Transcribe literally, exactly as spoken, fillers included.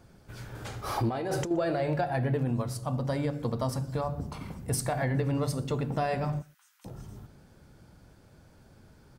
Minus two by nine का additive inverse, अब बताइए, अब तो बता सकते हो आप। इसका एडिटिव इनवर्स बच्चों कितना आएगा?